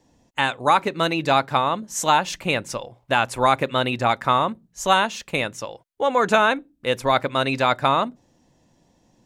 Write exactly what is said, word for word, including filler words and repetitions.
at rocketmoney.com slash cancel. That's rocketmoney.com slash cancel. One more time, it's rocketmoney dot com